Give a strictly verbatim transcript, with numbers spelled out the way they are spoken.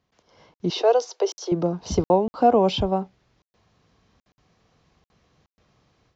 Еще раз спасибо. Всего вам хорошего.